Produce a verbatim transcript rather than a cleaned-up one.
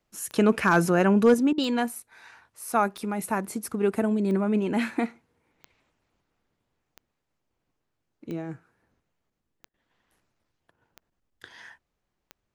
que no caso eram duas meninas, só que mais tarde se descobriu que era um menino e uma menina. Yeah.